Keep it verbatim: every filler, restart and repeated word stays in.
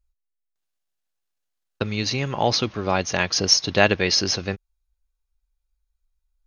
The museum also provides access to databases of